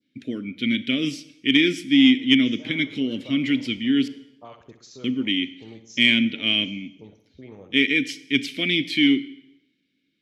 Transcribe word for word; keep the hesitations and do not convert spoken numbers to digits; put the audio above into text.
important, and it does, it is the, you know, the pinnacle of hundreds of years of liberty, and um, it, it's, it's funny to,